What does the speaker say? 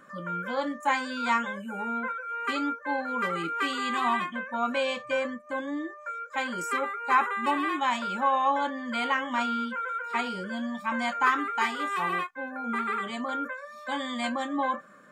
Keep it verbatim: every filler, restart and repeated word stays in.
ขึ้นเดินใจยังอยู่กินกูหลุยพี่น้องพ่อแม่เต็มตุนใครสุกกับบุญไว้หอเฮินได้ลังไม่ใครเงินคำเนี่ยตามไตเขากูมือได้เหมือนเงินได้เหมือนหมด